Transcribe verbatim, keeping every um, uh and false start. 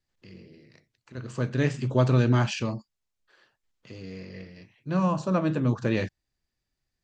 eh, creo que fue tres y cuatro de mayo. Eh, no, solamente me gustaría